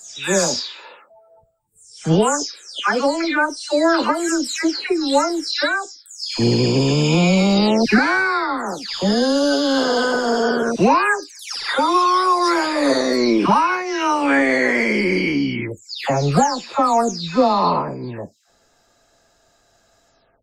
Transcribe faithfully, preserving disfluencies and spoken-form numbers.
This. What? I've only got four hundred sixty-one steps? What? Finally! Finally! And that's how it's done.